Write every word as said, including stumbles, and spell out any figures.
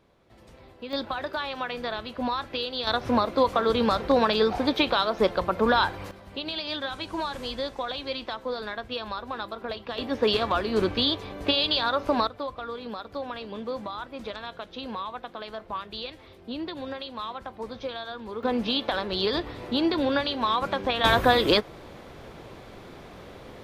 இதில் படுகாயமடைந்த ரவிக்குமார் தேனி அரசு மருத்துவக் கல்லூரி மருத்துவமனையில் சிகிச்சைக்காக சேர்க்கப்பட்டுள்ளார். இந்நிலையில் ரவிக்குமார் மீது கொலைவெறி தாக்குதல் நடத்திய மர்ம நபர்களை கைது செய்ய வலியுறுத்தி தேனி அரசு மருத்துவக் கல்லூரி மருத்துவமனை முன்பு பாரதிய ஜனதா கட்சி மாவட்ட தலைவர் பாண்டியன், இந்து முன்னணி மாவட்ட பொதுச் செயலாளர் முருகன்ஜி தலைமையில் இந்து முன்னணி மாவட்ட செயலாளர்கள் எஸ்